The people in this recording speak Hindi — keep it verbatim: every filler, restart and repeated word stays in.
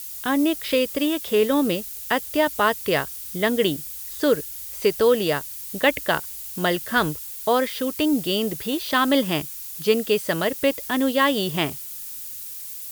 अन्य क्षेत्रीय खेलों में अत्या पात्या, लंगड़ी, सुर, सितोलिया, गटका, मलखंब और शूटिंग गेंद भी शामिल हैं, जिनके समर्पित अनुयायी हैं।